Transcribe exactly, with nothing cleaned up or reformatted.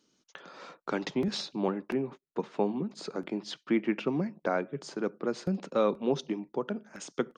Continuous monitoring of performance against predetermined targets represents a most important aspect